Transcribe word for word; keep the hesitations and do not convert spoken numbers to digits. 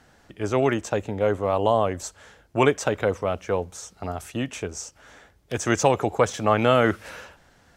is already taking over our lives. Will it take over our jobs and our futures? It's a rhetorical question, I know.